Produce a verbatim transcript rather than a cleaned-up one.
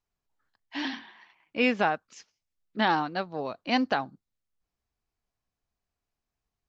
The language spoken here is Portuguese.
Exato. Não, na boa. Então,